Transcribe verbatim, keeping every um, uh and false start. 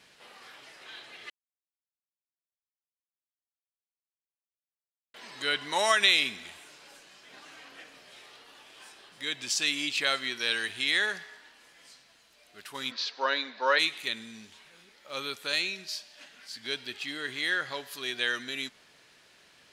Good morning. Good to see each of you that are here between spring break and other things. It's good that you are here. Hopefully there are many